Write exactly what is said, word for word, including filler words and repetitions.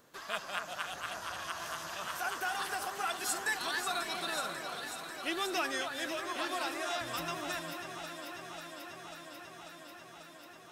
산타 할아버지가 선물 안 주신대? 거기서 하는 것들은 일 번도 아니에요? 일 번, 일 번 아니에요? 만나보네?